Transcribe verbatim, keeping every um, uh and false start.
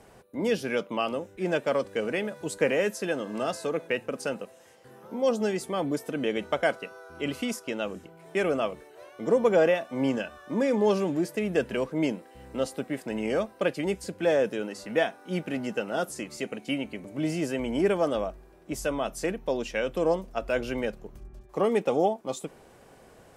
не жрет ману и на короткое время ускоряет селену на сорок пять процентов. Можно весьма быстро бегать по карте. Эльфийские навыки. Первый навык. Грубо говоря, мина. Мы можем выставить до трех мин. Наступив на нее, противник цепляет ее на себя, и при детонации все противники вблизи заминированного и сама цель получают урон, а также метку. Кроме того, наступ...